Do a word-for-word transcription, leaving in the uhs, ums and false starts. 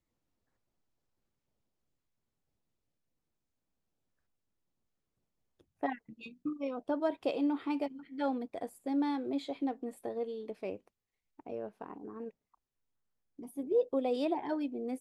فعلا، يعني هو يعتبر كأنه حاجة واحدة ومتقسمة، مش احنا بنستغل اللي فات. ايوه فعلا عندك. بس دي قليلة قوي بالنسبة